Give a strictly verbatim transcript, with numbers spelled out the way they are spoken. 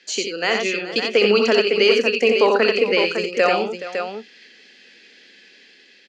né? De o que, que tem muita liquidez e o que tem pouca liquidez. Então,